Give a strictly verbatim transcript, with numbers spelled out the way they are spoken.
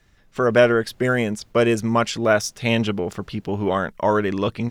for a better experience, but is much less tangible for people who aren't already looking